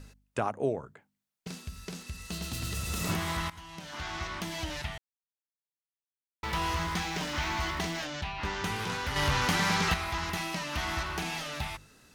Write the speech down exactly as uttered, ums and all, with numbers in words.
dot org.